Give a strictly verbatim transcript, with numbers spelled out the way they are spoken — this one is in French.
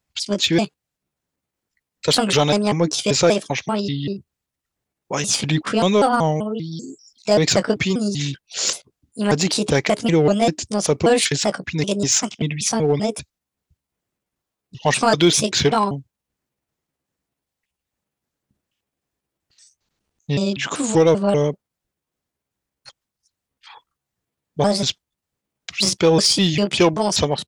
motivé. Sachant que j'en ai un moi qui fait ça et franchement, il, ouais, il se fait du coup en or. Avec sa copine, il, il m'a dit qu'il était à quatre mille euros net dans sa poche et sa copine a gagné cinq mille huit cents euros net. Franchement, à deux, c'est excellent. Et, et du coup, voilà. voilà. Bon, ouais, j'espère aussi, Pierre, bon, ça marche